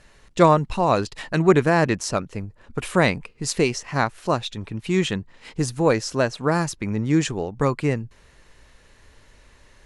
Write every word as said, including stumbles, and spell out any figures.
John paused and would have added something, but Frank, his face half flushed in confusion, his voice less rasping than usual, broke in.